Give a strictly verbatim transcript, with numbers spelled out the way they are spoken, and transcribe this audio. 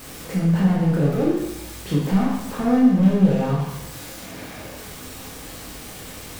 등판하는 그룹은 피터, 폴, 멜이에요.